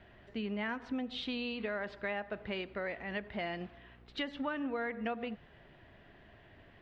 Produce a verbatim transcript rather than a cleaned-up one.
The announcement sheet or a scrap of paper and a pen. It's just one word, no big